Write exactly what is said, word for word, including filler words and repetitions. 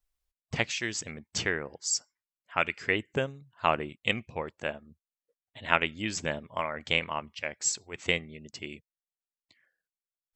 Textures and materials, how to create them, how to import them, and how to use them on our game objects within Unity.